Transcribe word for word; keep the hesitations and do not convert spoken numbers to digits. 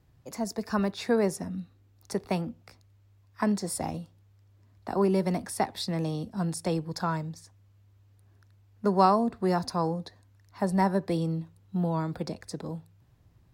It has become a truism to think and to say that we live in exceptionally unstable times. The world, we are told, has never been more unpredictable.